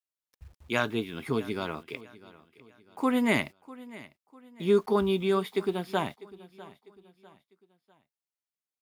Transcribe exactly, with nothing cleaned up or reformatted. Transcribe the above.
ヤーデージの表示があるわけ。これね、有効に利用してください。